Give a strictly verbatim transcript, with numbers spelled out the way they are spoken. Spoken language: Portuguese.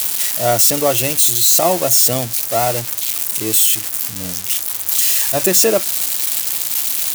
ah, sendo agentes de salvação para este mundo. A terceira